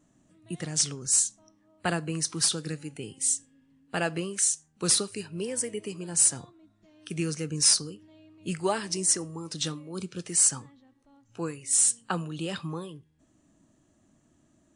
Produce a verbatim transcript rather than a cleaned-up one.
e traz luz. Parabéns por sua gravidez. Parabéns por sua firmeza e determinação. Que Deus lhe abençoe e guarde em seu manto de amor e proteção, pois a mulher mãe